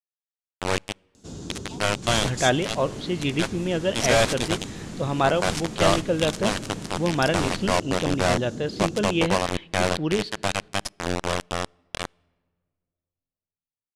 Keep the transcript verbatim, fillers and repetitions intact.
हटा लें और उसे जीडीपी में अगर ऐड कर दें तो हमारा वो क्या निकल जाता है, वो हमारा नेशनल इनकम निकल जाता है। सिंपल ये है कि पूरे